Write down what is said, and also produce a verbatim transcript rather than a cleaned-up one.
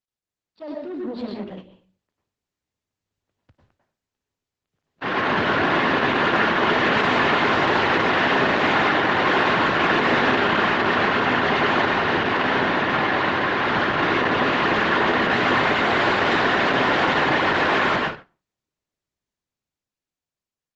चल तू भोजन कर ले।